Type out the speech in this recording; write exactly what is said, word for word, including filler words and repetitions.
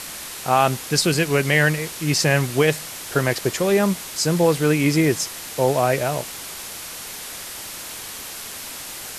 Um, this was it with Mayor and Eason with Permex Petroleum. Symbol is really easy. It's O I L.